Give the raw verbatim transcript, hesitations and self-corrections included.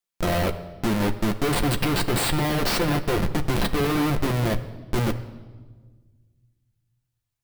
Uh, you know, this is just a small sample of the stories in the